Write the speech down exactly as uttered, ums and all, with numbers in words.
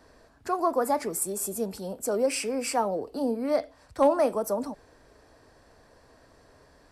中国国家主席习近平九月十日上午应约同美国总统